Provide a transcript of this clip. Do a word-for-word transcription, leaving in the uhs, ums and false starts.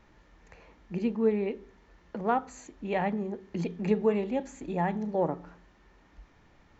Григорий Лепс и Ани, Григорий Лепс и Ани Лорак.